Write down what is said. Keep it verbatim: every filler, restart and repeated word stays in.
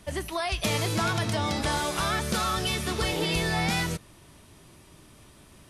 'Cause it's late and his mama don't know our song is the way he laughs.